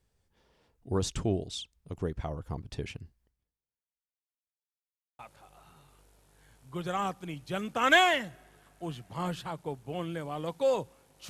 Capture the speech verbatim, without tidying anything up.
or as tools of great power competition. Gujarat की जनता ने उस भाषा को बोलने वालों को